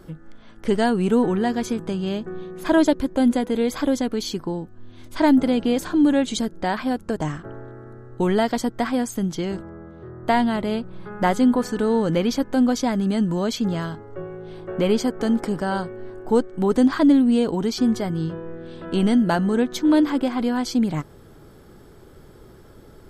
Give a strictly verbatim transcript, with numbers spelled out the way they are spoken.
그가 위로 올라가실 때에 사로잡혔던 자들을 사로잡으시고 사람들에게 선물을 주셨다 하였도다. 올라가셨다 하였은즉 땅 아래 낮은 곳으로 내리셨던 것이 아니면 무엇이냐. 내리셨던 그가 곧 모든 하늘 위에 오르신 자니 이는 만물을 충만하게 하려 하심이라.